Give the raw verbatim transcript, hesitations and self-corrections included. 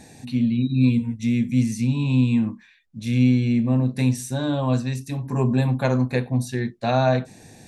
inquilino, de vizinho, de manutenção, às vezes tem um problema, o cara não quer consertar.